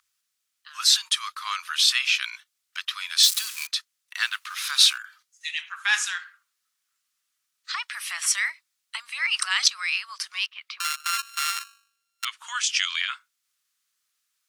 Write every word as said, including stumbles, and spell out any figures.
Listen to a conversation between a student and a professor. Student professor. Hi, Professor. I'm very glad you were able to make it to my... Of course, Julia.